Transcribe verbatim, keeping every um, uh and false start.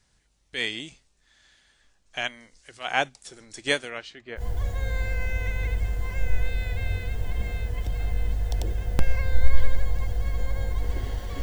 B, and if I add to them together I should get